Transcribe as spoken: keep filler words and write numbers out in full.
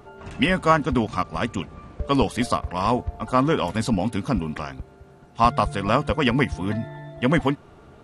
มีอาการกระดูกหักหลายจุดกระโหลกศีรษะร้าวอาการเลือดออกในสมองถึงขั้นรุนแรงผ่าตัดเสร็จแล้วแต่ก็ยังไม่ฟื้นยังไม่พ้น